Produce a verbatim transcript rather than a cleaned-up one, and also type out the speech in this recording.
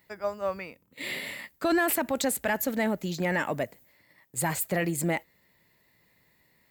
Konal sa počas pracovného týždňa na obed. Zastreli sme